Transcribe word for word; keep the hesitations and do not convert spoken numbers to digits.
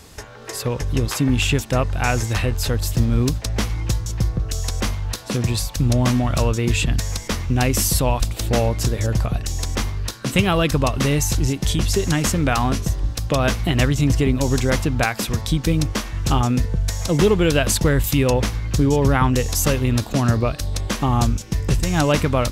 So you'll see me shift up as the head starts to move. So just more and more elevation. Nice soft fall to the haircut. The thing I like about this is it keeps it nice and balanced, but and everything's getting over directed back, so we're keeping um, a little bit of that square feel. We will round it slightly in the corner, but um, the thing I like about it